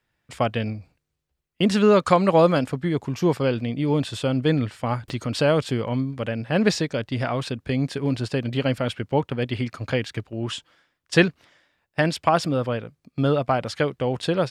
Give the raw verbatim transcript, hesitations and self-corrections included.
fra den indtil videre kommende rådmand for by- og kulturforvaltning i Odense, Søren Windel fra De Konservative, om hvordan han vil sikre, at de her afsat penge til Odense Stadion, de rent faktisk bliver brugt, og hvad de helt konkret skal bruges til. Hans pressemedarbejder skrev dog til os,